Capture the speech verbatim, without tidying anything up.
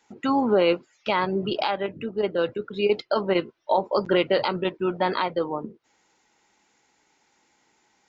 Two waves can be added together to create a wave of a greater amplitude than either one.